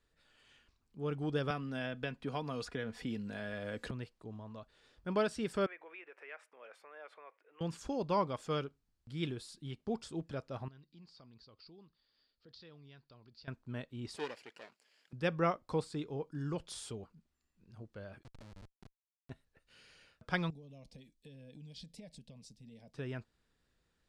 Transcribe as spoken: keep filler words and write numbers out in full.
Vår gode venn Bent Johan har jo skrevet en fin eh, kronikk om han da. Men bare si før vi går videre til gjesten vår, så er det sånn at noen få dager før Gilus gikk bort, så opprettet han en innsamlingsaksjon for tre unge jenter han har blitt kjent med i Sør-Afrika. Debra, Kossi og Lotso. Håper jeg. Pengene går da til uh, universitetsutdannelse til de her tre jenter.